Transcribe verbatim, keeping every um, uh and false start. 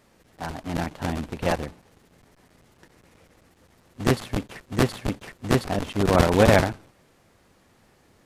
uh, in our time together. This, ret- this, ret- this, as you are aware,